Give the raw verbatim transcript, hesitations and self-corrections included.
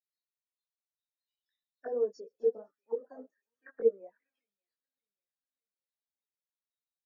Короче, Иван Ургант, например.